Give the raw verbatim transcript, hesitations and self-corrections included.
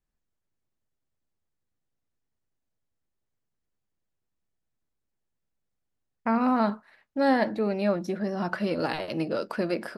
啊，那就你有机会的话，可以来那个魁北克。